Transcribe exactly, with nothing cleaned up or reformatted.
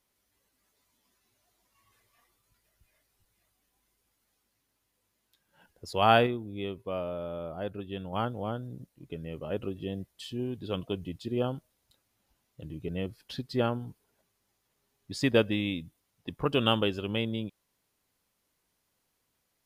That's why we have uh, hydrogen one, one. You can have hydrogen two. This one called deuterium, and you can have tritium. You see that the the proton number is remaining